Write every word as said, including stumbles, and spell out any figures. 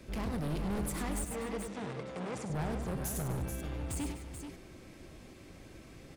Cality meets high-spirited fun in this well-booked song. See